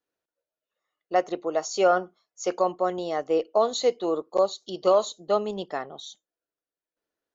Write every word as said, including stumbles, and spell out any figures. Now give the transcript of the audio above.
La tripulación se componía de once turcos y dos dominicanos.